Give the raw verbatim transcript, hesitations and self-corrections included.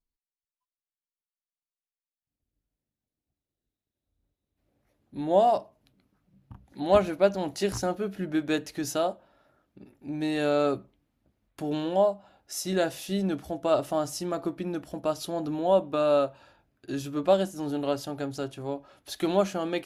Moi, moi, je vais pas te mentir, c'est un peu plus bébête que ça. Mais euh, pour moi, si la fille ne prend pas, enfin, si ma copine ne prend pas soin de moi, bah, je peux pas rester dans une relation comme ça, tu vois. Parce que moi, je suis un mec